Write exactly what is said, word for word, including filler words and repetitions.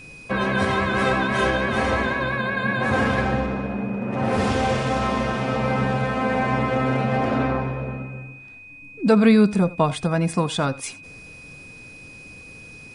Dobro jutro, poštovani slušaoci.